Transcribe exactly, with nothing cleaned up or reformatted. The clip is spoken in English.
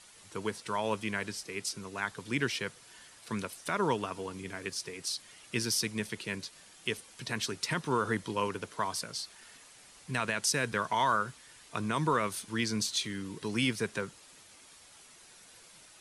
the withdrawal of the United States and the lack of leadership from the federal level in the United States is a significant, if potentially temporary, blow to the process. Now, that said, there are a number of reasons to believe that the